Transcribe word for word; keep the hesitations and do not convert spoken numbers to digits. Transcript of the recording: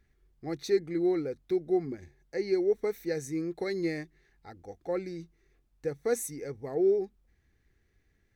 Ŋɔtsegliwo le Togo me eye woƒe fiazi ŋkɔe nye Agɔkɔli, teƒe si eŋuawo